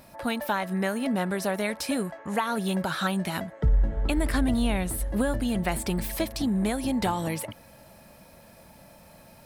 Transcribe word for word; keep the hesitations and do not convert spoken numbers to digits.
one point five million members are there too, rallying behind them. In the coming years, we'll be investing fifty million dollars